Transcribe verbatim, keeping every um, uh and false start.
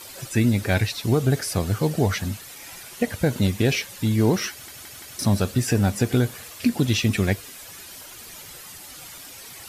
tradycyjnie garść weblexowych ogłoszeń. Jak pewnie wiesz, już są zapisy na cykl kilkudziesięciu lekcji